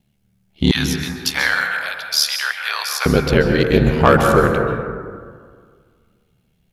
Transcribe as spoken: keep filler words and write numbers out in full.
He is interred at Cedar Hill Cemetery in Hartford.